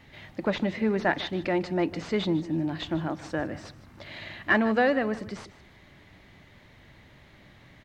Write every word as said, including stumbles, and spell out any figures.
the question of who was actually going to make decisions in the National Health Service. And although there was a dis-